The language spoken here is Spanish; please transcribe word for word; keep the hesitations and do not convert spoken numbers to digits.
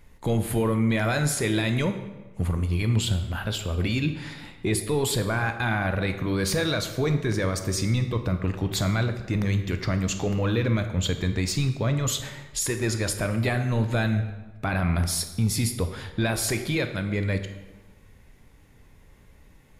Conforme avance el año, conforme lleguemos a marzo, abril, esto se va a recrudecer. Las fuentes de abastecimiento, tanto el Cutzamala, que tiene veintiocho años, como Lerma, con setenta y cinco años, se desgastaron, ya no dan para más. Insisto, la sequía también ha hecho